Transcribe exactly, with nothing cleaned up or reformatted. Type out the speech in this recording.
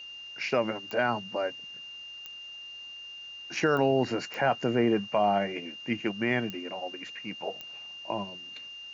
shoving him down, but Sharon Olds is captivated by the humanity in all these people. Um,